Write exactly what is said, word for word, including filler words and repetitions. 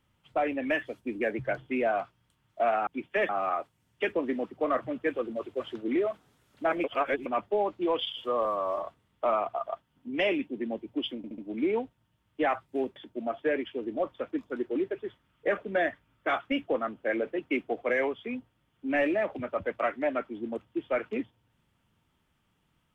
Αυτά είναι μέσα στη διαδικασία α, η θέση α, και των Δημοτικών Αρχών και των Δημοτικών Συμβουλίων. Να μην θέλω να πω ότι ως α, α, μέλη του Δημοτικού Συμβουλίου και από που μας έριξε ο Δημότης αυτή της αντιπολίτευσης, έχουμε καθήκον, αν θέλετε, και υποχρέωση να ελέγχουμε τα πεπραγμένα της Δημοτικής Αρχής